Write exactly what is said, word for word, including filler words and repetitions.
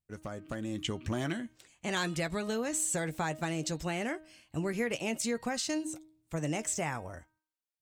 Certified Financial Planner. And I'm Deborah Lewis, Certified Financial Planner, and we're here to answer your questions for the next hour.